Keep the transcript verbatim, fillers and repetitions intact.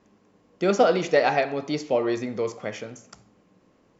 they also alleged that I had motives for raising those questions